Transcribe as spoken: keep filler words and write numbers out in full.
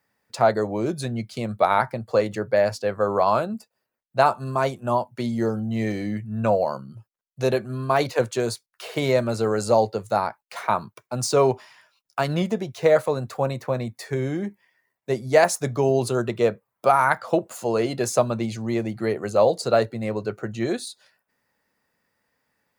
Tiger Woods and you came back and played your best ever round, that might not be your new norm. That it might have just came as a result of that camp. And so I need to be careful in twenty twenty-two that, yes, the goals are to get back, hopefully, to some of these really great results that I've been able to produce.